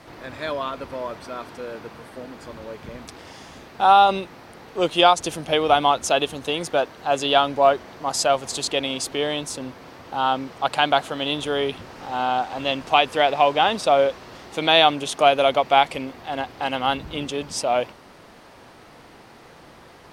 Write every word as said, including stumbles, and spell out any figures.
And how are the vibes after the performance on the weekend? Um, look, you ask different people, they might say different things, but as a young bloke myself, it's just getting experience. And um, I came back from an injury uh, and then played throughout the whole game. So for me, I'm just glad that I got back and, and, and I'm uninjured. So